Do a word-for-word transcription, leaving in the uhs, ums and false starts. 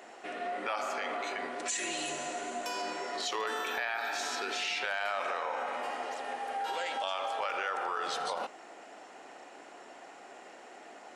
Nothing can dream. So it casts a shadow on whatever is behind.